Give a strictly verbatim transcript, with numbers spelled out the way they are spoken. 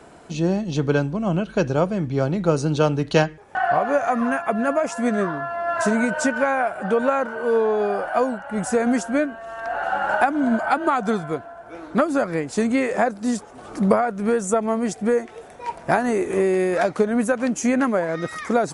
Ji ji bilendbûna nirxê diravên biyanî gazincan dike. Abi em ne baş dibînin. Çünkü çiqa dolar ew yükselmiş bin em em mağdur bin. Ne uzakı? Çünkü her tişt bahat be zamamış be. Yani ekonomi zaten çüye ne yani klas